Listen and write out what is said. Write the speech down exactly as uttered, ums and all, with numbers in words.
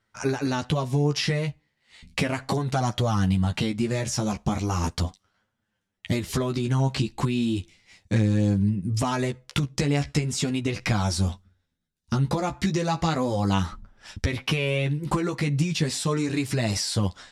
la, la tua voce che racconta la tua anima, che è diversa dal parlato. E il flow di Inoki qui eh, vale tutte le attenzioni del caso, ancora più della parola, perché quello che dice è solo il riflesso